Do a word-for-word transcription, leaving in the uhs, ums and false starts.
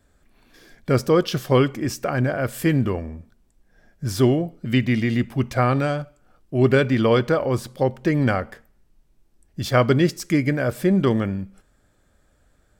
Das deutsche Volk ist eine Erfindung, so wie die Lilliputaner oder die Leute aus Brobdingnag. Ich habe nichts gegen Erfindungen,